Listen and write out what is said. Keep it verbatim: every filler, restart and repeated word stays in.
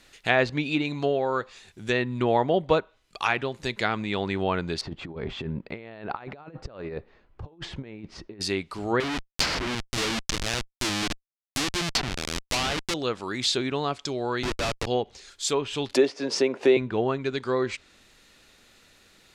has me eating more than normal, but I don't think I'm the only one in this situation. And I got to tell you, Postmates is a great safe way to have food given to you by delivery, so you don't have to worry about the whole social distancing thing, going to the grocery